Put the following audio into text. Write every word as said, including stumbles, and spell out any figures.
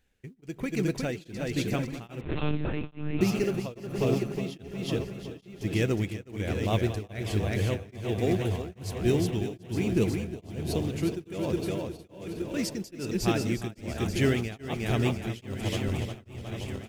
with a quick invitation to become part of the Beacon of Hope Vision. Together we can put our love into action to help all kinds build or rebuild lives on the truth of God. Please consider the part you could play during our upcoming vision.